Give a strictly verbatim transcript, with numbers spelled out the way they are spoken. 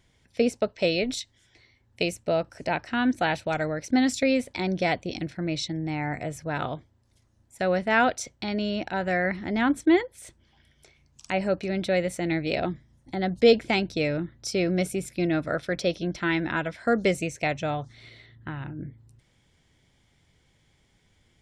Facebook page, facebook.com slash Waterworks Ministries, and get the information there as well. So without any other announcements, I hope you enjoy this interview. And a big thank you to Missy Schoonover for taking time out of her busy schedule. Um,